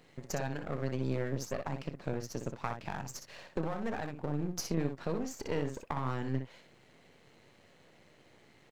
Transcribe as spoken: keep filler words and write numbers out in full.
done over the years that I could post as a podcast. The one that I'm going to post is on